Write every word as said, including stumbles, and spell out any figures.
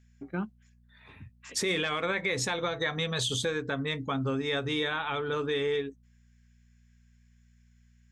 Sí, la verdad que es algo que a mí me sucede también cuando día a día hablo de